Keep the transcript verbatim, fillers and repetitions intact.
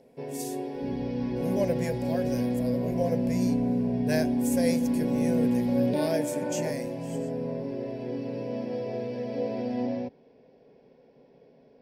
We want to be a part of that, Father. We want to be that faith community where lives are changed.